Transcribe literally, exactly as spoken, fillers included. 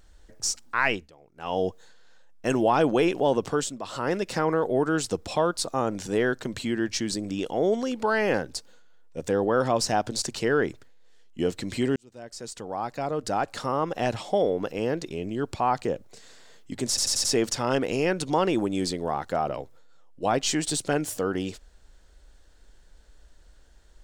I don't know. And why wait while the person behind the counter orders the parts on their computer, choosing the only brand that their warehouse happens to carry? You have computers with access to rock auto dot com at home and in your pocket. You can s- save time and money when using Rock Auto. Why choose to spend thirty